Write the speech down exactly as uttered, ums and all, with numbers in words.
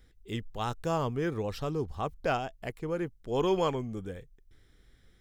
এই পাকা আমের রসালো ভাবটা একেবারে পরম আনন্দ দেয়।